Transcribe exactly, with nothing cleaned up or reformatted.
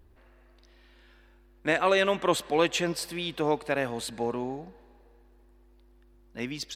Ne ale jenom pro společenství toho kterého sboru, nejvíc